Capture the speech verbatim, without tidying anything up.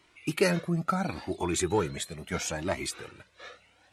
Ikään kuin karhu olisi voimistellut jossain lähistöllä.